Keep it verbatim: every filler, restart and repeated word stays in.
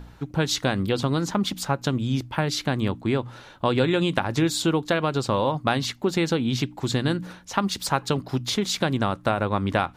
육십팔 시간, 여성은 삼십사 점 이팔 시간이었고요. 어, 연령이 낮을수록 짧아져서 만 십구 세에서 이십구 세는 삼십사 점 구칠 시간이 나왔다라고 합니다.